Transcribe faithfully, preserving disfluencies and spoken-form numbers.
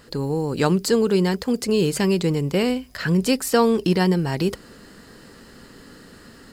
또 염증으로 인한 통증이 예상이 되는데 강직성이라는 말이